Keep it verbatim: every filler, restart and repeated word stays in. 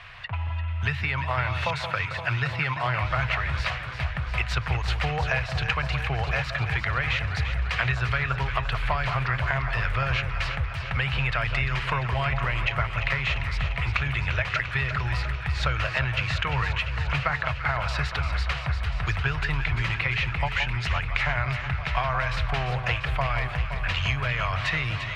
Lithium iron phosphate and lithium ion batteries. It supports four S to twenty-four S configurations and is available up to five hundred ampere versions, making it ideal for a wide range of applications, including electric vehicles, solar energy storage, and backup power systems. With built-in communication options like C A N, R S four eighty-five, and U A R T,